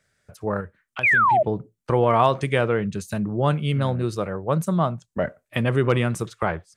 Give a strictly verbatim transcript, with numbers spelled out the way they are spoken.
That's where I think people throw it all together and just send one email newsletter once a month, right? And everybody unsubscribes.